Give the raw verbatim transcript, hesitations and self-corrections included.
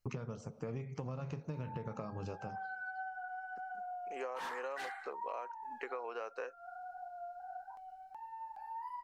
तो क्या कर सकते हैं? अभी तुम्हारा कितने घंटे का काम हो जाता है? यार मेरा मतलब आठ घंटे का हो जाता है।